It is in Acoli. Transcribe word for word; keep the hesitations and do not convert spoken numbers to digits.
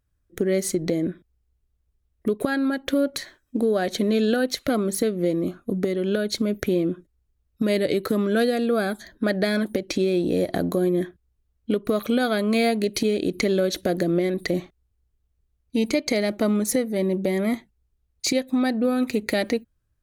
President. Lukwan matut guwacho ni loch pa Museveni obedo loch me piem, medo i kom loj alwak ma dano pe tye iye agonya. Lupok loka ng'eyo gitye ite loch pa gamente. Ite tela pa Museveni bene, cik madwong kikati